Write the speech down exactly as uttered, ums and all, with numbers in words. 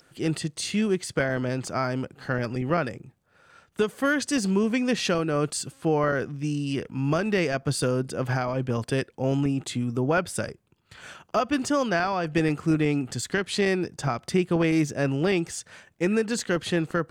into two experiments I'm currently running. The first is moving the show notes for the Monday episodes of How I Built It only to the website. Up until now, I've been including description, top takeaways, and links in the description for